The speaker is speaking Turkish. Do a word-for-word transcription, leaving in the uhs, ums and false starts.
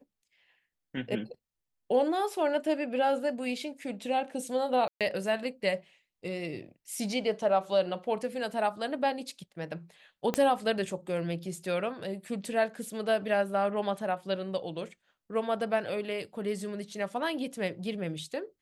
Hı E, hı. Ondan sonra tabii biraz da bu işin kültürel kısmına da ve özellikle e, Sicilya taraflarına, Portofino taraflarına ben hiç gitmedim. O tarafları da çok görmek istiyorum. E, kültürel kısmı da biraz daha Roma taraflarında olur. Roma'da ben öyle Kolezyum'un içine falan gitme, girmemiştim.